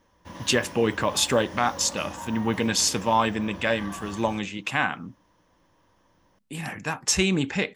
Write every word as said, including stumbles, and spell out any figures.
Jeff Boycott straight bat stuff, and we're going to survive in the game for as long as you can. You know, that team he picked